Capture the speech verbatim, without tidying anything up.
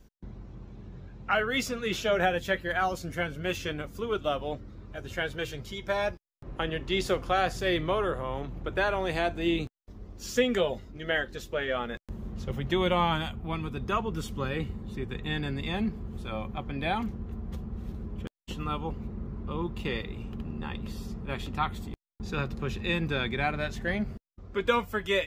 I recently showed how to check your Allison transmission fluid level at the transmission keypad on your diesel Class A motorhome, but that only had the single numeric display on it. So if we do it on one with a double display, see the in and the in, so up and down, transmission level, okay, nice. It actually talks to you. Still have to push in to get out of that screen. But don't forget,